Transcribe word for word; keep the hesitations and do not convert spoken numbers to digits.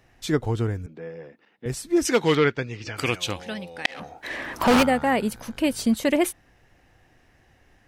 씨가 거절했는데 에스비에스가 거절했다는 얘기잖아요. 그렇죠. 그러니까요. 거기다가 이제 국회에 진출을 했.